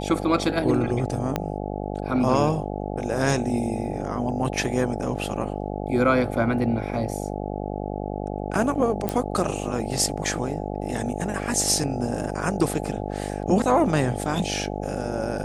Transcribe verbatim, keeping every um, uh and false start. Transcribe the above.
شفت ماتش الاهلي كله امبارح؟ تمام. الحمد لله. اه، الاهلي عمل ماتش جامد اوي بصراحة. ايه رايك في عماد النحاس؟ انا ب- بفكر يسيبه شوية، يعني انا حاسس ان عنده فكرة. هو طبعا ما ينفعش آه